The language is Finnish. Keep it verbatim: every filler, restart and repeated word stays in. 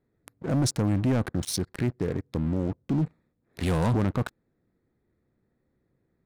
M S Taudin diagnostiset kriteerit on muuttunut. Joo. Vuonna